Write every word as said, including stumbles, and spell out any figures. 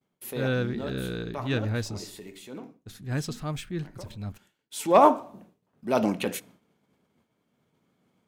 Äh, äh, hier, wie heißt das? Wie heißt das Farmspiel? Jetzt hab ich den Namen. Soit, là dans le cas de